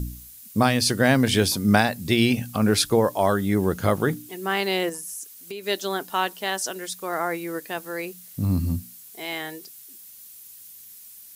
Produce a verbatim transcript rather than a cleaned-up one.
My Instagram is just Matt D underscore RU Recovery. And mine is Be Vigilant Podcast underscore RU Recovery. Mm-hmm. And